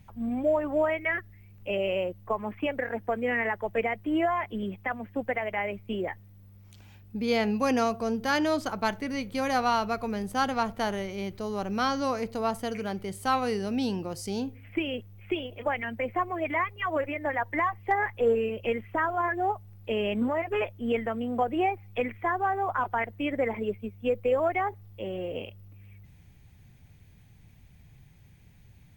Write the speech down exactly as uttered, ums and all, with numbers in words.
muy buena, eh, como siempre respondieron a la cooperativa y estamos súper agradecidas. Bien, bueno, contanos a partir de qué hora va, va a comenzar, va a estar eh, todo armado, esto va a ser durante sábado y domingo, ¿sí? Sí, sí, bueno, empezamos el año volviendo a la plaza, eh, el sábado eh, nueve y el domingo diez, el sábado a partir de las diecisiete horas, eh,